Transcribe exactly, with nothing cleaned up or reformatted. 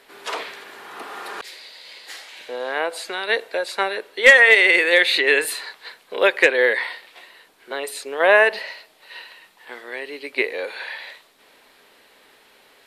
That's not it, that's not it. Yay, there she is. Look at her. Nice and red, and ready to go.